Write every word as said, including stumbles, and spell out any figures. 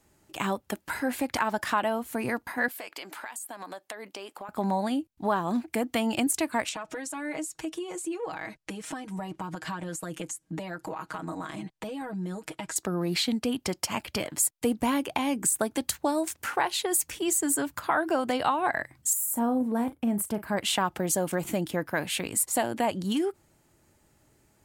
out the perfect avocado for your perfect impress them on the third date guacamole? Well, good thing Instacart shoppers are as picky as you are. They find ripe avocados like it's their guac on the line. They are milk expiration date detectives. They bag eggs like the twelve precious pieces of cargo they are. So let Instacart shoppers overthink your groceries so that you